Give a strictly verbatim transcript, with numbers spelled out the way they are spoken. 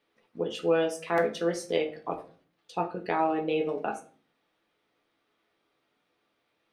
which was characteristic of Tokugawa naval vessels.